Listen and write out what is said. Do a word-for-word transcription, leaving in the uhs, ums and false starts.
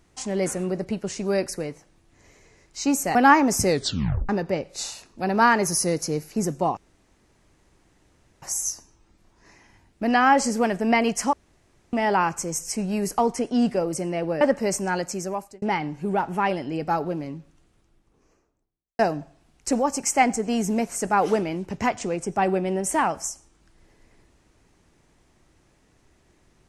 professionalism with the people she works with. She said, when I am assertive, I'm a bitch. When a man is assertive, he's a boss. Minaj is one of the many top female artists who use alter egos in their work. Other personalities are often men who rap violently about women. So, to what extent are these myths about women perpetuated by women themselves?